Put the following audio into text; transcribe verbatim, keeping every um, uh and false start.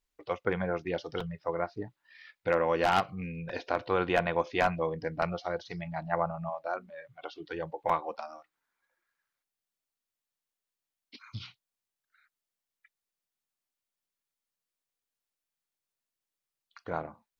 los dos primeros días o tres me hizo gracia, pero luego ya mm, estar todo el día negociando, intentando saber si me engañaban o no, tal, me, me resultó ya un poco agotador. Claro.